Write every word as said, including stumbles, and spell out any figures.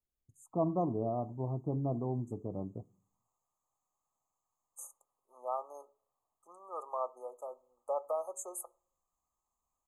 Skandal ya. Bu hakemlerle olmayacak herhalde. Yani bilmiyorum abi ya. Yani ben, ben hep şöyle